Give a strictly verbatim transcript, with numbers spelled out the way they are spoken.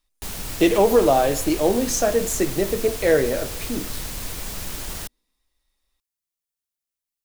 It overlies the only cited significant area of Putte.